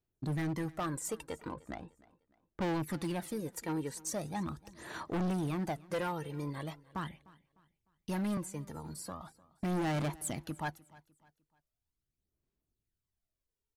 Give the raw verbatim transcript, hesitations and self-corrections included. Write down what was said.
Då vände upp ansiktet mot mig. På fotografiet ska hon just säga något och leendet drar i mina läppar. Jag minns inte vad hon sa, men jag är rätt säker på att